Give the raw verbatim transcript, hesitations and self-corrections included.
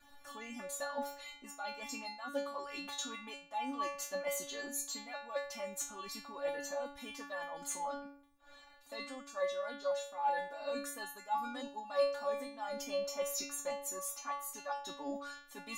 clear himself is by getting another colleague to admit they leaked the messages to Network ten's political editor, Peter Van Onselen. Federal Treasurer Josh Frydenberg says the government will make COVID nineteen test expenses tax deductible for business